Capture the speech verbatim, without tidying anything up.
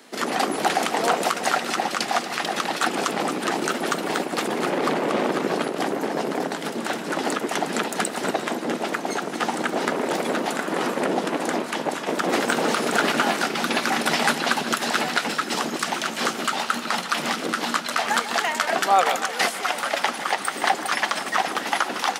Uwaga.